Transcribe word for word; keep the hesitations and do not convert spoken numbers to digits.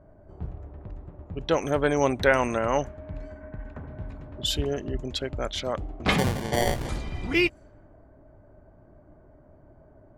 We don't have anyone down now. You see it? You can take that shot in front of the wall. We